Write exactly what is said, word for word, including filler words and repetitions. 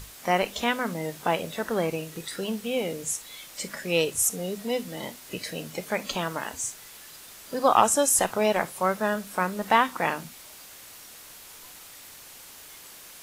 Edit camera move by interpolating between views to create smooth movement between different cameras. We will also separate our foreground from the background.